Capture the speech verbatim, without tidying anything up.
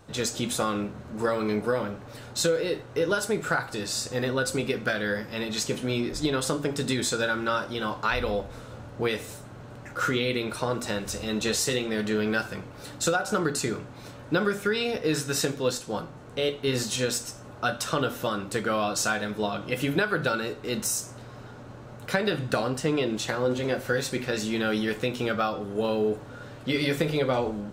it just keeps on growing and growing. So it, it lets me practice, and it lets me get better, and it just gives me, you know, something to do so that I'm not, you know, idle with creating content and just sitting there doing nothing. So that's number two. Number three is the simplest one. It is just a ton of fun to go outside and vlog. If you've never done it, it's kind of daunting and challenging at first because, you know, you're thinking about, whoa, you're thinking about